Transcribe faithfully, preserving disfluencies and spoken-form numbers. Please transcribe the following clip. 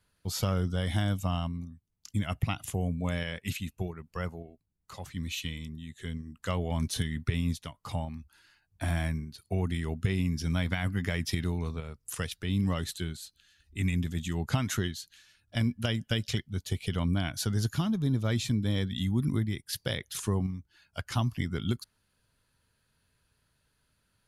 So they have um, you know, a platform where if you've bought a Breville coffee machine, you can go on to beans dot com and order your beans, and they've aggregated all of the fresh bean roasters in individual countries, and they, they click the ticket on that. So there's a kind of innovation there that you wouldn't really expect from a company that looks